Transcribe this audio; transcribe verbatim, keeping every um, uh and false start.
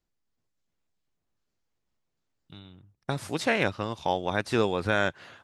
嗯，但福建也很好，我还记得我在